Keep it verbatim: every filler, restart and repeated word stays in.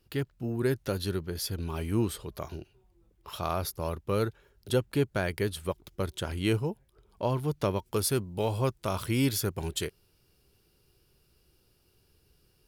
کہ پورے تجربے سے مایوس ہوتا ہوں، خاص طور پر جب کہ پیکیج وقت پر چاہیے ہو اور وہ توقع سے بہت تاخیر سے پہنچے۔